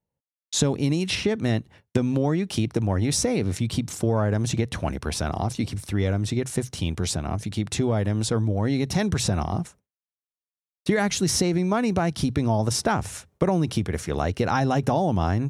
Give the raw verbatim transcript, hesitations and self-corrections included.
So in each shipment, the more you keep, the more you save. If you keep four items, you get twenty percent off. You keep three items, you get fifteen percent off. You keep two items or more, you get ten percent off. So you're actually saving money by keeping all the stuff, but only keep it if you like it. I liked all of mine.